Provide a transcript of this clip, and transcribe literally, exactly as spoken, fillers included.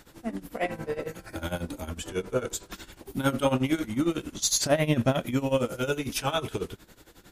And Frank Bird. And I'm Stuart Burks. Now, Don, you, you were saying about your early childhood.